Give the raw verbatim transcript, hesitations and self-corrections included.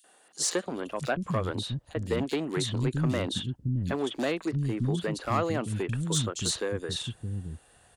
The settlement of that province had then been recently commenced, and was made with peoples entirely unfit for such a service.